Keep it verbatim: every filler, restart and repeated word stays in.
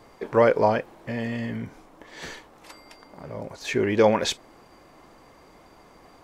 bright light. Um, I don't sure you don't want to